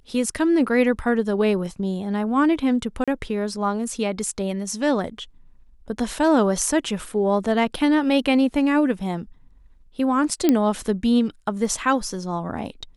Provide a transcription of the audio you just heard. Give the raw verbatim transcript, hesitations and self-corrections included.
He has come the greater part of the way with me, and I wanted him to put up here as long as he had to stay in this village. But the fellow is such a fool that I cannot make anything out of him. He wants to know if the beam of this house is all right.